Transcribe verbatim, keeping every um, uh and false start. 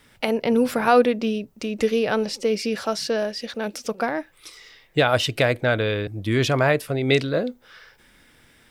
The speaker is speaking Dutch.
En, en hoe verhouden die, die drie anesthesiegassen zich nou tot elkaar? Ja, als je kijkt naar de duurzaamheid van die middelen,